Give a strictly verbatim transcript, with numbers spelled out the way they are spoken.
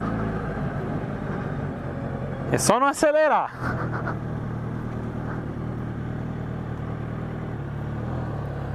É só não acelerar.